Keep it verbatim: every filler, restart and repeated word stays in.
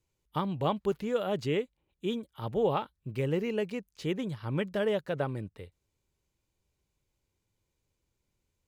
ᱟᱢ ᱵᱟᱢ ᱯᱟᱹᱛᱭᱟᱹᱜᱼᱟ ᱡᱮ ᱤᱧ ᱟᱵᱚᱣᱟᱜ ᱜᱮᱞᱟᱨᱤ ᱞᱟᱹᱜᱤᱫ ᱪᱮᱫ ᱤᱧ ᱦᱟᱢᱮᱴ ᱫᱟᱲᱮ ᱟᱠᱟᱫᱟ ᱢᱮᱱᱛᱮ !